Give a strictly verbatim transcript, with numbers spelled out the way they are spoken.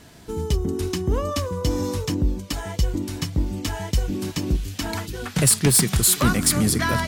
Exclusive to SpinXmusic dot com.